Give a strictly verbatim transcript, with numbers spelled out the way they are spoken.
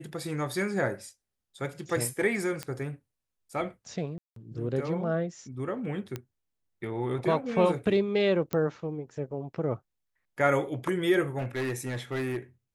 tipo assim, novecentos reais. Só que, tipo, faz Sim. três anos que eu tenho, sabe? Sim, dura Então, demais. dura muito. Eu, eu tenho Qual que foi alguns o aqui. primeiro perfume que você comprou? Cara, o, o primeiro que eu comprei, assim, acho que foi